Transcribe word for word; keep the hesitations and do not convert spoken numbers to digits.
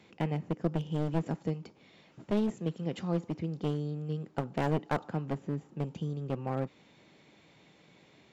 unethical behaviors often face making a choice between gaining a valid outcome versus maintaining their moral